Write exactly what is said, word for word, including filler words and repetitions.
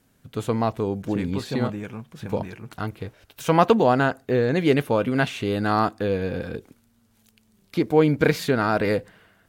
tutto sommato buonissima. Sì, possiamo dirlo, possiamo può, dirlo. Anche tutto sommato buona, eh, ne viene fuori una scena eh, che può impressionare